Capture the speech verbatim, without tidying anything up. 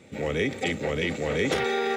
one eight eight one eight one eight.